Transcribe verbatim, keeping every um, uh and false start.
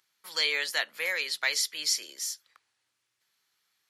layers that varies by species.